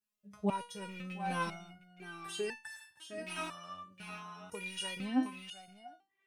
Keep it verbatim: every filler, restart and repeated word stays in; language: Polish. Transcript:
płaczem na krzyk, krzyk, na poniżenie,